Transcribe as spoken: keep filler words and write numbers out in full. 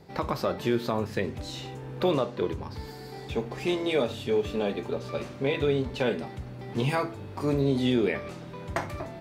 高さじゅうさんセンチとなっております。食品には使用しないでください。メイドインチャイナにひゃくにじゅうえん。